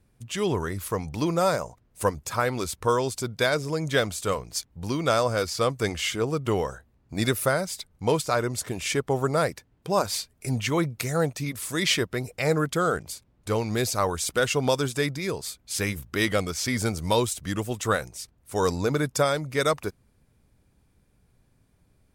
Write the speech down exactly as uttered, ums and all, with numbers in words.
Jewelry from Blue Nile. From timeless pearls to dazzling gemstones, Blue Nile has something she'll adore. Need it fast? Most items can ship overnight. Plus, enjoy guaranteed free shipping and returns. Don't miss our special Mother's Day deals. Save big on the season's most beautiful trends. For a limited time, get up to